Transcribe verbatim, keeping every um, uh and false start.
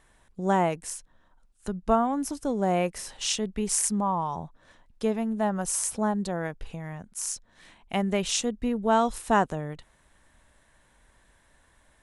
Legs. The bones of the legs should be small, giving them a slender appearance, and they should be well feathered.